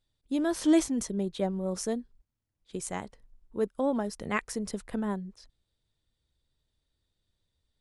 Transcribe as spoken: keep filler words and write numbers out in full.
"You must listen to me, Jem Wilson," she said, with almost an accent of command.